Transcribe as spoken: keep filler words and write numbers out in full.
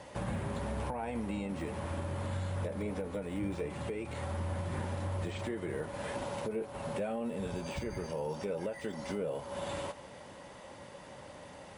prime the engine. That means I'm going to use a fake distributor, put it down into the distributor hole, get an electric drill,